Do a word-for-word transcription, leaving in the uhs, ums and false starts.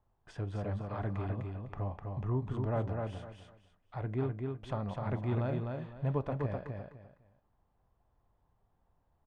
se vzorem Argil pro Brooks Brothers. Argil, psáno Argile, nebo také